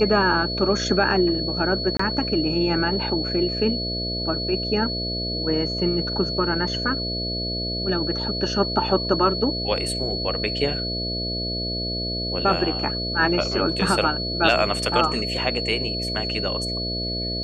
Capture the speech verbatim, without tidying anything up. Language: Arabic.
كده ترش بقى البهارات بتاعتك اللي هي ملح وفلفل وباربيكيا وسنة كزبرة ناشفة، ولو بتحط شطة حط برضو. هو اسمه باربيكيا ولا بابريكا؟ معلش قلتها ممكن غلط. لا، انا بابريكا افتكرت اه ان في حاجة تاني اسمها كده اصلا.